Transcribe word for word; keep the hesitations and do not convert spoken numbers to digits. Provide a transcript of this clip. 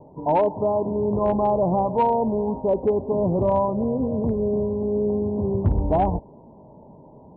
آفرین و مرحبا موشک تهرانی.